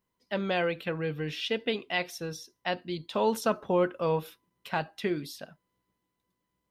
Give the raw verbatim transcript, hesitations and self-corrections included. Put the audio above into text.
America River shipping access at the Tulsa Port of Catoosa.